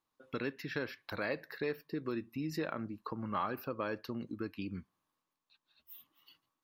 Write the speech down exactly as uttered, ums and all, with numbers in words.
britischer Streitkräfte wurde diese an die Kommunalverwaltung übergeben.